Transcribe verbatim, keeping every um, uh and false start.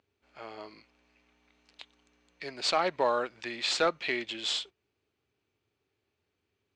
um, in the sidebar, the subpages